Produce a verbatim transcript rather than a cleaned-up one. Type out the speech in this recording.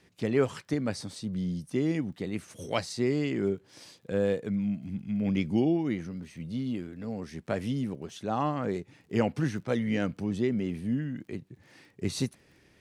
qui allait heurter ma sensibilité ou qui allait froisser euh, euh, mon ego. Et je me suis dit, euh, non, je ne vais pas vivre cela. Et, et en plus, je ne vais pas lui imposer mes vues. Et, et c'est,